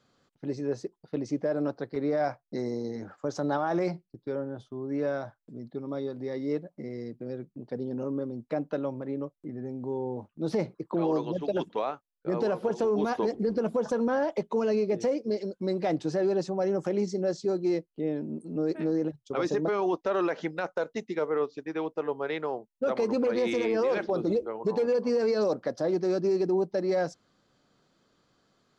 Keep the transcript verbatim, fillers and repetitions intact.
felicitar a nuestras queridas eh, Fuerzas Navales que estuvieron en su día, veintiuno de mayo, el día de ayer. Eh, primer, un cariño enorme, me encantan los marinos y le tengo, no sé, es como... Cada uno con su gusto, ¿ah? Dentro de, la fuerza armada, dentro de la Fuerza Armada es como la que, ¿cachai? Me, me engancho. O sea, yo hubiera sido un marino feliz y no ha sido que, que no, no diera hecho. A mí siempre me gustaron las gimnastas artísticas, pero si a ti te gustan los marinos... No, es que a ti me quería ser aviador. Diversos, yo, yo te veo a ti de aviador, ¿cachai? Yo te veo a ti de que te gustaría